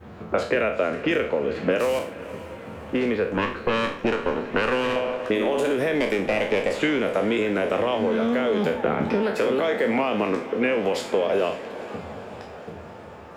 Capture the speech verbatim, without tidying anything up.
Tässä kerätään kirkollisveroa. Ihmiset maksaa kirkollisveroa. Niin on se nyt hemmetin tärkeää syynätä, mihin näitä rahoja mm. käytetään. Kyllä, se on kaiken maailman neuvostoa ja